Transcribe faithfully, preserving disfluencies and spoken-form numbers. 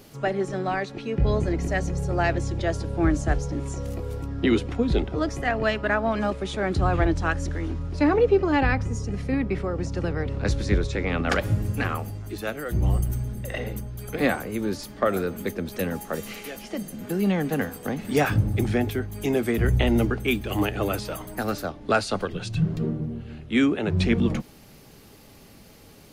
But his enlarged pupils and excessive saliva suggest a foreign substance. He was poisoned. It looks that way, but I won't know for sure until I run a tox screen. So how many people had access to the food before it was delivered? Esposito's checking on that right now. Is that Eric Vaughn? Hey. Yeah, he was part of the victim's dinner party. He's that billionaire inventor, right? Yeah, inventor, innovator, and number eight on my L S L. L S L? Last Supper list. You and a table of...